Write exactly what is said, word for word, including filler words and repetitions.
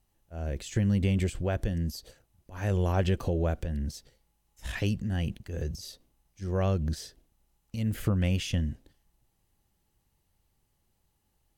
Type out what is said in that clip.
uh, extremely dangerous weapons, biological weapons, titanite goods, drugs, information.